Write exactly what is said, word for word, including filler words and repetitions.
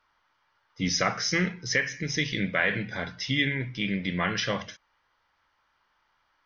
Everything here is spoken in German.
Die Sachsen setzten sich in beiden Partien gegen die Mannschaft